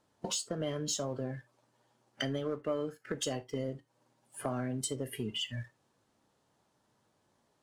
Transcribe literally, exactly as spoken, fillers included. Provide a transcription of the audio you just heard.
touched the man's shoulder, and they were both projected far into the future.